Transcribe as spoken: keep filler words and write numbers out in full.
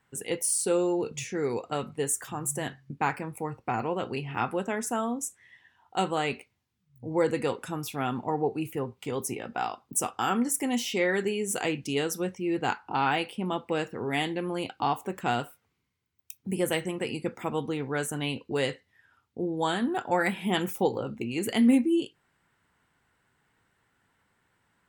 It's so true of this constant back and forth battle that we have with ourselves of like where the guilt comes from or what we feel guilty about. So I'm just going to share these ideas with you that I came up with randomly off the cuff because I think that you could probably resonate with one or a handful of these, and maybe